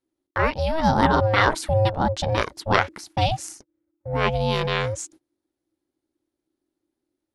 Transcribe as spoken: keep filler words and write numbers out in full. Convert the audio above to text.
Aren't you the little mouse who nibbled Jeanette's wax face? Raggedy Ann asked.